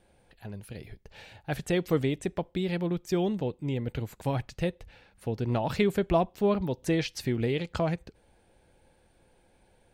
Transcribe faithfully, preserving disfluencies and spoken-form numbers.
Ellen Freyhut. Er erzählt von der W C-Papierrevolution, wo niemand darauf gewartet hat, von der Nachhilfeplattform, die zuerst zu viele Lehrer hatte,